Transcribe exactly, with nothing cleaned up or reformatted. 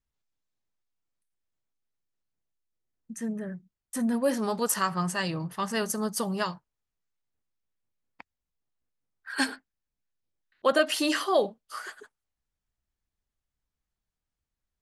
真的真的，为什么不擦防晒油？防晒油这么重要？我的皮厚。